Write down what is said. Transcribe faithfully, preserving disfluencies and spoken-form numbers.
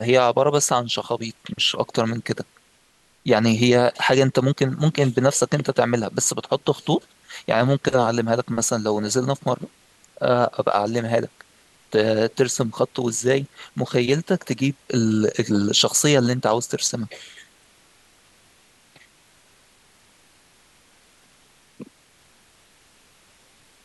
هي عبارة بس عن شخابيط مش أكتر من كده. يعني هي حاجة أنت ممكن ممكن بنفسك أنت تعملها، بس بتحط خطوط. يعني ممكن أعلمها لك مثلا لو نزلنا في مرة، آه، أبقى أعلمها لك. ت- ترسم خط، وإزاي مخيلتك تجيب ال- الشخصية اللي أنت عاوز ترسمها.